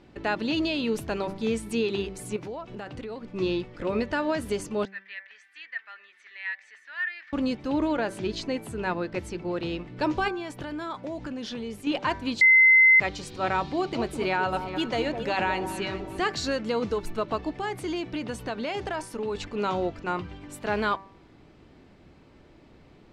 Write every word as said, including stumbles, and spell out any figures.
изготовления и установки изделий всего до трех дней. Кроме того, здесь можно приобрести дополнительные аксессуары и фурнитуру различной ценовой категории. Компания «Страна окон и жалюзи» отвечает за качество работы материалов и дает гарантию. Также для удобства покупателей предоставляет рассрочку на окна. «Страна